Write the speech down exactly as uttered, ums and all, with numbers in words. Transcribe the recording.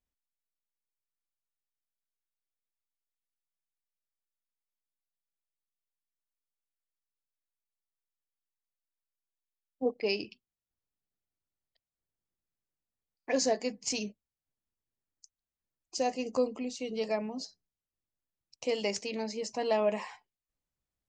Ok, o sea que sí, o sea que en conclusión llegamos que el destino sí está a la hora.